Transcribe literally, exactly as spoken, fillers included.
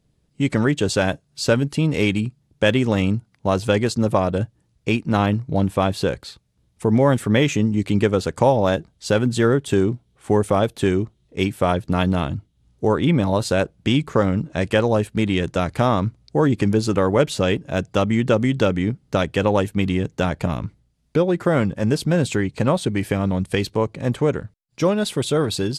You can reach us at seventeen eighty Betty Lane, Las Vegas, Nevada, eight nine one five six. For more information, you can give us a call at seven zero two, four five two, eight five nine nine or email us at b crone at get a life media dot com, or you can visit our website at w w w dot get a life media dot com. Billy Crone and this ministry can also be found on Facebook and Twitter. Join us for services